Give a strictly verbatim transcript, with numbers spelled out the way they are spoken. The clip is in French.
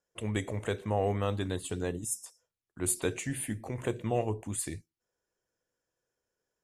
Tombé complètement aux mains des nationalistes, le statut fut complètement repoussé.